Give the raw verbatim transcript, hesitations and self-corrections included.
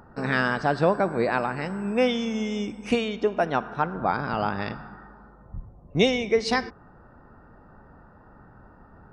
Hà sa số các vị A-la-hán nghi khi chúng ta nhập thánh quả A-la-hán, nghi cái sắc